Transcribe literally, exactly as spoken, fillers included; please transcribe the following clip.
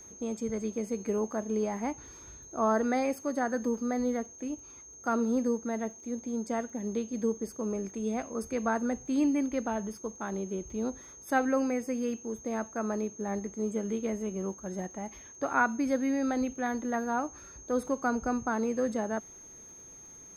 इतनी अच्छी तरीके से ग्रो कर लिया है। और मैं इसको ज़्यादा धूप में नहीं रखती, कम ही धूप में रखती हूँ। तीन चार घंटे की धूप इसको मिलती है। उसके बाद मैं तीन दिन के बाद इसको पानी देती हूँ। सब लोग मेरे से यही पूछते हैं आपका मनी प्लांट इतनी जल्दी कैसे ग्रो कर जाता है। तो आप भी जब भी मनी प्लांट लगाओ तो उसको कम कम पानी दो, ज़्यादा